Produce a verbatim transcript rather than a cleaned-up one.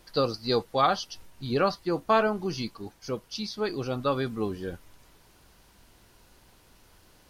Doktor zdjął płaszcz i rozpiął parę guzików przy obcisłej urzędowej bluzie.